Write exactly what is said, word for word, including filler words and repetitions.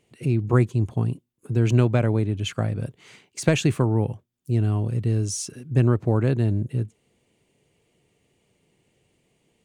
a breaking point. There's no better way to describe it, especially for rural. You know, it has been reported, and it